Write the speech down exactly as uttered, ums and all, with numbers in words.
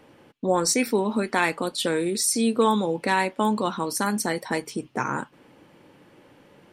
黃師傅去大角嘴詩歌舞街幫個後生仔睇跌打